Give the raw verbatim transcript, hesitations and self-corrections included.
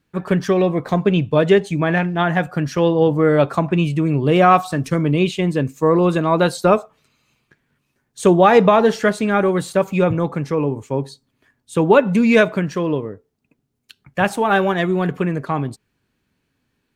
have control over company budgets. You might not have control over uh, companies doing layoffs and terminations and furloughs and all that stuff. So why bother stressing out over stuff you have no control over, folks? So what do you have control over? That's what I want everyone to put in the comments.